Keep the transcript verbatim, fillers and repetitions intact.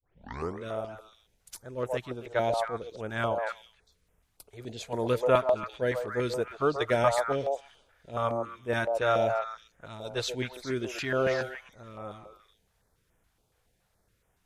And, uh, and Lord, thank you for the gospel that went out. Even just want to lift up and pray for those that heard the gospel, um, that uh, uh, this week through the sharing, uh,